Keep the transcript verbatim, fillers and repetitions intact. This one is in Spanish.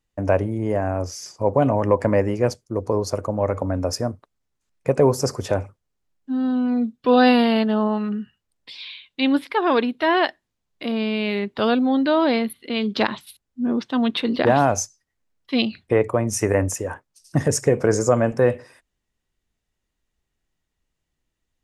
recomendarías? O bueno, lo que me digas lo puedo usar como recomendación. ¿Qué te gusta escuchar? Mm, bueno, mi música favorita, eh, todo el mundo es el jazz. Me gusta mucho el jazz. Jazz. Sí. Qué coincidencia. Es que precisamente